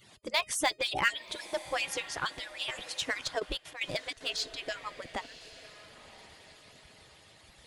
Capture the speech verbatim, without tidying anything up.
The next Sunday, Adam joined the Poyzers on their way out of church, hoping for an invitation to go home with them.